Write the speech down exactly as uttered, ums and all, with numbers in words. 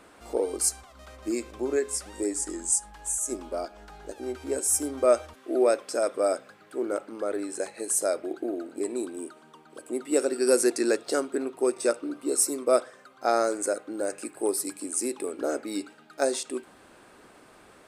cause Big Bullets versus Simba, lakini pia Simba watapa tunamaliza hesabu ugenini. Lakini pia katika gazeti la Champion, kocha mpya Simba anza na kikosi kizito, Nabi ashtu